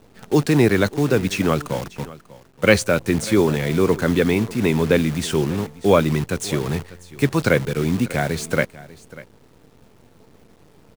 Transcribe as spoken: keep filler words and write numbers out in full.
o tenere la coda vicino al corpo. Presta attenzione ai loro cambiamenti nei modelli di sonno o alimentazione che potrebbero indicare stress.